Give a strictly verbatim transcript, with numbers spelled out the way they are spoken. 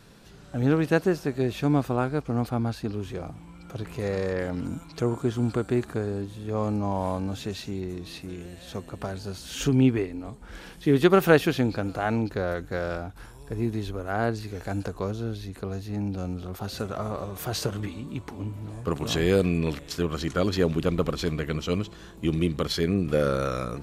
A mi la veritat és que això m'afalaga però no fa massa il·lusió, perquè trobo que és un paper que jo no, no sé si, si sóc capaç d'assumir bé, no? O sigui, jo prefereixo ser un cantant que, que, que diu disbarats i que canta coses i que la gent doncs, el, fa ser, el fa servir i punt. No? Però potser no. En els teus recitals hi ha un vuitanta per cent de cançons i un vint per cent de,